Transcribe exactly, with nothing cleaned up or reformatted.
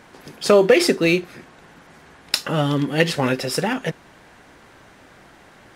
So basically, um, I just wanted to test it out.